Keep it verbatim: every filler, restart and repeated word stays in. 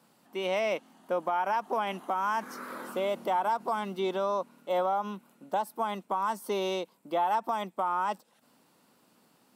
है तो बारह पॉइंट पाँच से तेरह पॉइंट ज़ीरो एवं दस पॉइंट पाँच से ग्यारह पॉइंट पाँच